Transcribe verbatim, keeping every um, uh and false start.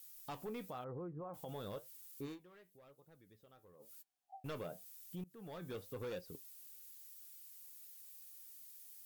আপুনি পাৰ হৈ যোৱাৰ সময়ত এইদৰে কোৱাৰ কথা বিবেচনা কৰক। ধন্যবাদ, কিন্তু মই ব্যস্ত হৈ আছো।